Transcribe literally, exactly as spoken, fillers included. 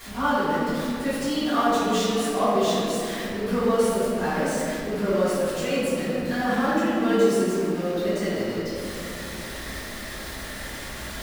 Parliament, fifteen archbishops or bishops, the provost of Paris, the provost of tradesmen, and a hundred burgesses of the world attended it.